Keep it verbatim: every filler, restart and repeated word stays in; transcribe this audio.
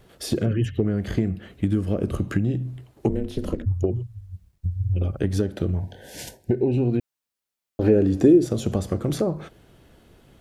Si un riche commet un crime, il devra être puni au même titre qu'un pauvre. Voilà, exactement. Mais aujourd'hui, en réalité, ça ne se passe pas comme ça.